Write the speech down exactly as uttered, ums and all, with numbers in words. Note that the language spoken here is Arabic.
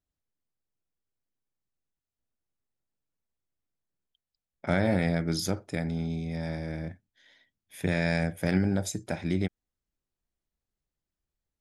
اه يعني بالظبط يعني آه، في في علم النفس التحليلي